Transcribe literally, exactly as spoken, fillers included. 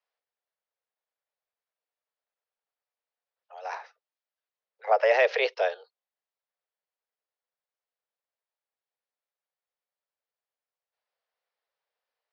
No, las, las batallas de freestyle.